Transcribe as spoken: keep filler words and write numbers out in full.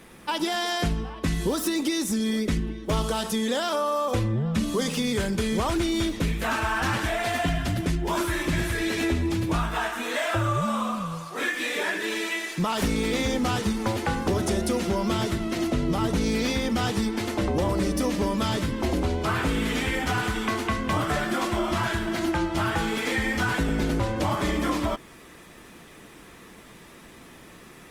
Aje usingizi wakati leo weekend wauni Itaraje usingizi wakati leo weekend maji maji wote tupo maji maji maji wauni tupo maji maji maji wote tupo maji maji maji wauni tupo